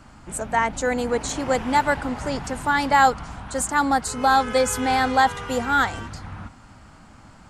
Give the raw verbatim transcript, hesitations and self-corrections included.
of that journey, which he would never complete, to find out just how much love this man left behind.